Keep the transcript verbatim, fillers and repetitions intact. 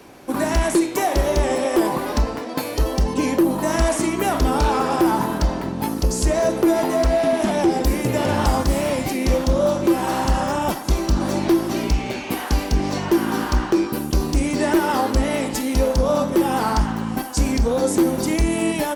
Pudesse querer, que pudesse me amar, se eu perder, literalmente eu vou ganhar. Literalmente eu vou ganhar. Se você um dia